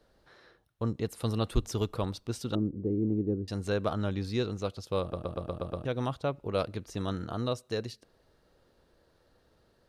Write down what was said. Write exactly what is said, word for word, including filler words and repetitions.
und jetzt von so einer Tour zurückkommst, bist du dann derjenige, der sich dann selber analysiert und sagt, das war, was ich ja gemacht habe? Oder gibt es jemanden anders, der dich